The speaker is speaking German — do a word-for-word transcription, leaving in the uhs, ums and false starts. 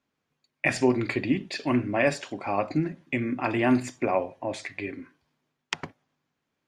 Es wurden Kredit- und Maestro-Karten im Allianz Blau ausgegeben.